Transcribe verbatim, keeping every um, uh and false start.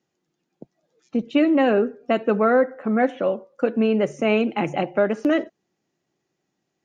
Did you know that the word "commercial" could mean the same as advertisement?